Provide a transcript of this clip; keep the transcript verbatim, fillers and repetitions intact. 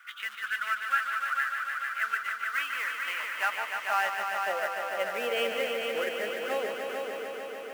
To the northwest corner, and within three years they had doubled the size of the fort and renamed it Fort of Pensacola.